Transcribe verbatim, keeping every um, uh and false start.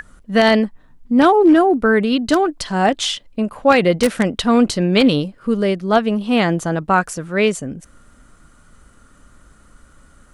Then, "No, no, Bertie, don't touch," in quite a different tone to Minnie, who laid loving hands on a box of raisins.